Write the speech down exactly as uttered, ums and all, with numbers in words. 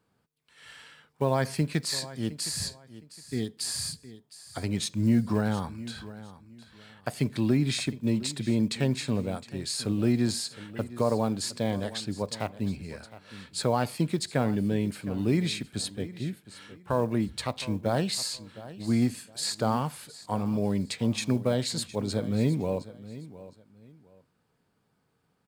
Well, I think it's well, I it's, think it's, it's it's I think it's new ground. I think leadership needs to be intentional about this. So leaders have got to understand actually what's happening here. So I think it's going to mean, from a leadership perspective, probably touching base with staff on a more intentional basis. What does that mean? Well,